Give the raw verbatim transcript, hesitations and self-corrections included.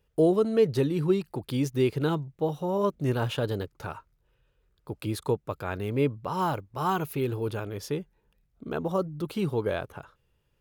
Oven में जली हुई कुकीज़ देखना बहुत निराशाजनक था। कुकीज़ को पकाने में बार बार फ़ेल हो जाने से मैं बहुत दुखी हो गया था।